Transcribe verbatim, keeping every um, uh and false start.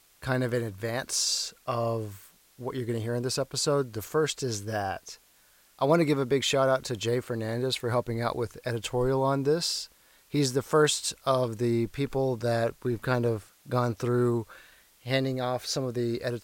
kind of in advance of what you're going to hear in this episode. The first is that I want to give a big shout out to Jay Fernandez for helping out with editorial on this. He's the first of the people that we've kind of gone through handing off some of the edit-